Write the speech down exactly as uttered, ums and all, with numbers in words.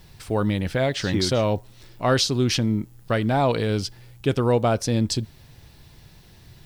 for manufacturing. So our solution right now is get the robots in to